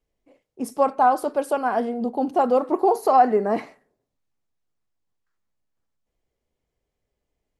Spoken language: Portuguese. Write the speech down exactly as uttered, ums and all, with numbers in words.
exportar o seu personagem do computador pro console, né?